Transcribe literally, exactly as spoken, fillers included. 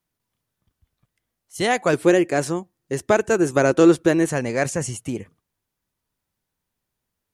Sea cual fuera el caso, Esparta desbarató los planes al negarse a asistir.